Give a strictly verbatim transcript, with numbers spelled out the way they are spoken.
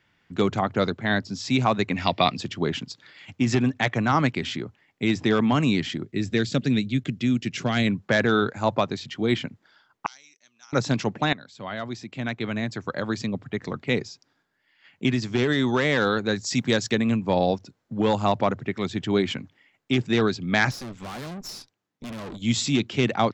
go talk to other parents and see how they can help out in situations. Is it an economic issue? Is there a money issue? Is there something that you could do to try and better help out their situation? I am not a central planner, so I obviously cannot give an answer for every single particular case. It is very rare that C P S getting involved will help out a particular situation. If there is massive violence, you know, you see a kid out